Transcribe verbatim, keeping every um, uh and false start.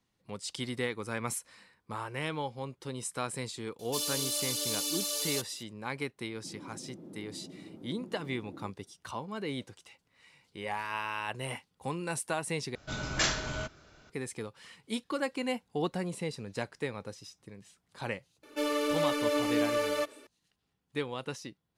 持ちきりでございます。まあね、もう本当にスター選手大谷選手が打ってよし、投げてよし、走ってよし、インタビューも完璧、顔までいい時で、いやーね、こんなスター選手がですけど、一個だけね、大谷選手の弱点を私知ってるんです。彼トマト食べられないんです。でも私